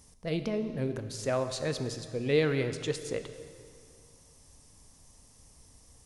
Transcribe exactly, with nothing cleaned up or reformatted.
They don't know themselves, as Missus Valeria has just said.